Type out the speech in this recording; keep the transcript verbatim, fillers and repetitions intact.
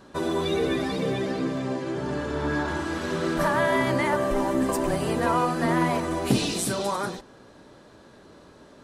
Pineapple, it's playing all night. He's the one.